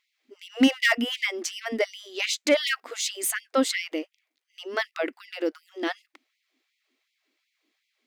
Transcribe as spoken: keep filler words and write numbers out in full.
ನಿಮ್ಮಿಂದಾಗಿ ನನ್ ಜೀವನದಲ್ಲಿ ಎಷ್ಟೆಲ್ಲ ಖುಷಿ, ಸಂತೋಷ ಇದೆ. ನಿಮ್ಮನ್ ಪಡ್ಕೊಂಡಿರೋದು ನನ್